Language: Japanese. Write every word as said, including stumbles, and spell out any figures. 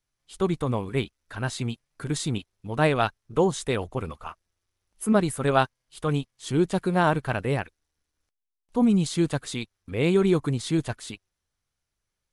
人々の憂い、悲しみ、苦しみ、もだえはどうして起こるのか。つまりそれは人に執着があるからである。富に執着し、名誉利欲に執着し、